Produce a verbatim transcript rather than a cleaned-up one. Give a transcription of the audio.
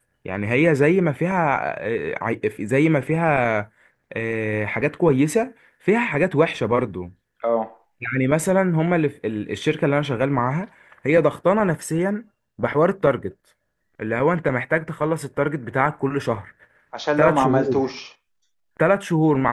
يعني هي زي ما فيها آه، عي- زي ما فيها آه، حاجات كويسة، فيها حاجات وحشة برضو. اه. يعني مثلا هما اللي في ال- الشركة اللي انا شغال معاها، هي ضغطانة نفسيا بحوار التارجت، اللي هو انت محتاج تخلص التارجت بتاعك كل شهر. عشان لو ثلاث ما شهور عملتوش. ثلاث شهور